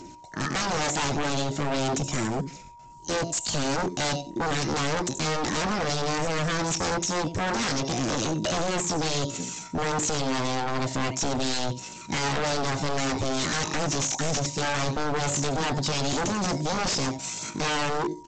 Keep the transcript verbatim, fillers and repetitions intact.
I was like waiting for rain to come. It came, it might not, and other rain, I don't know how it's going to pour down. It, it, it has to be monsoon weather in order for it to be uh, rained off, in my opinion. I, I just I just feel like we wasted a good opportunity. In terms of viewership, um,